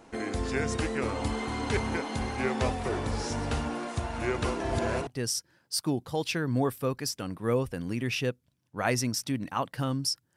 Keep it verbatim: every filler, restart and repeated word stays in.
It's just begun. You're my first. You're my practice school culture more focused on growth and leadership, rising student outcomes,